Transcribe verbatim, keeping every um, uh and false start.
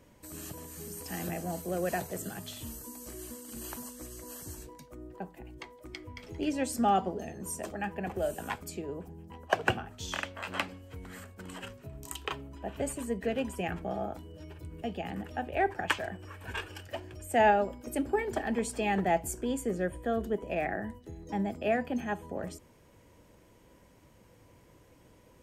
This time I won't blow it up as much. Okay. These are small balloons, so we're not going to blow them up too much. But this is a good example, again, of air pressure. So it's important to understand that spaces are filled with air and that air can have force.